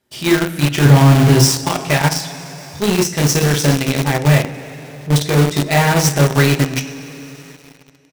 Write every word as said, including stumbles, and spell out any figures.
here featured on this podcast, please consider sending it my way. Just go to As the Raven